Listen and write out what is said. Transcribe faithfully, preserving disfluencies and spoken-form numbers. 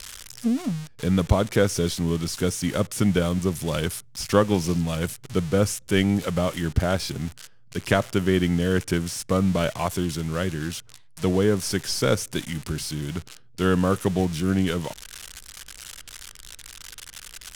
Mm. In the podcast session, we'll discuss the ups and downs of life, struggles in life, the best thing about your passion, the captivating narratives spun by authors and writers, the way of success that you pursued, the remarkable journey of